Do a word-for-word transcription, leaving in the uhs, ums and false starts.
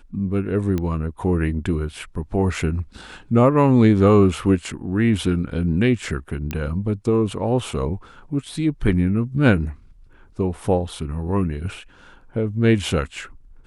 but everyone according to its proportion, not only those which reason and nature condemn, but those also which the opinion of men, though false and erroneous, have made such.